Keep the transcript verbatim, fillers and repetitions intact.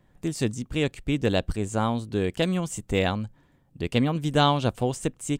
Il se dit préoccupé de la présence de camions-citernes, de camions de vidange à fosse septique